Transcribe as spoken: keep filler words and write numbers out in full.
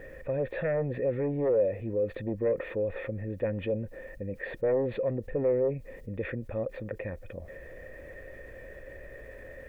Five times every year he was to be brought forth from his dungeon and exposed on the pillory in different parts of the capital.